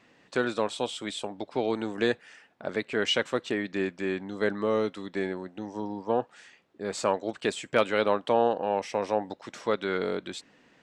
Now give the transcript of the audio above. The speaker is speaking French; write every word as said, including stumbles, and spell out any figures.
Beatles dans le sens où ils sont beaucoup renouvelés avec euh, chaque fois qu'il y a eu des, des nouvelles modes ou des, ou de nouveaux mouvements. Euh, c'est un groupe qui a super duré dans le temps en changeant beaucoup de fois de, de